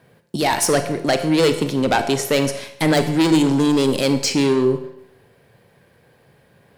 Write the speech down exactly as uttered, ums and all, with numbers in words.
yeah, so like like really thinking about these things and like really leaning into